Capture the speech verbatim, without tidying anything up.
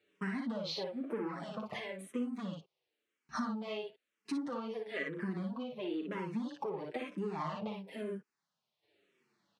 hóa đời sống của Epoch tiếng Việt. Hôm nay, chúng tôi hân hạnh gửi đến quý vị bài viết của tác giả Đan Thư.